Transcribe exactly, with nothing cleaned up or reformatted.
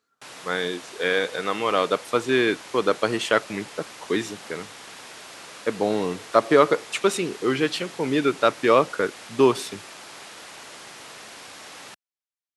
Mas é, é na moral, dá pra fazer. Pô, dá pra rechear com muita coisa, cara. É bom. Tapioca. Tipo assim, eu já tinha comido tapioca doce.